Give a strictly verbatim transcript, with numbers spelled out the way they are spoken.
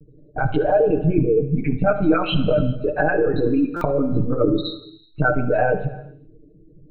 After adding a table, you can tap the Option button to add or delete columns and rows, tapping the Add tab.